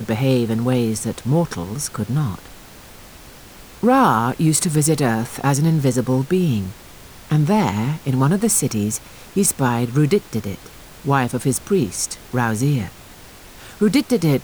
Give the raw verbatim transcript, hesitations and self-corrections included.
behave in ways that mortals could not. Ra used to visit Earth as an invisible being, and there, in one of the cities, he spied Ruditdidit, wife of his priest, Rauzir. Ruditdidit